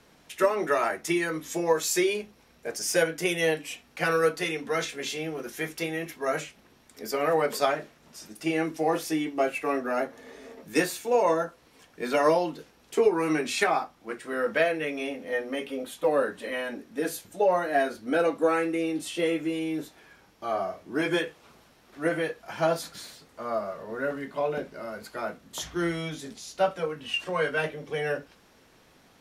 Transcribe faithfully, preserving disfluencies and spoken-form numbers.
Strong Dry T M four C. That's a seventeen inch counter-rotating brush machine with a fifteen inch brush. It's on our website. It's the T M four C by Strong Dry. This floor is our old tool room and shop, which we're abandoning and making storage. And this floor has metal grindings, shavings, uh, rivet, rivet husks, uh, or whatever you call it. Uh, it's got screws. It's stuff that would destroy a vacuum cleaner.